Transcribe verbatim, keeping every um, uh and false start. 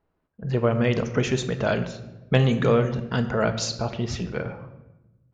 They were made of precious metals, mainly gold and perhaps partly silver.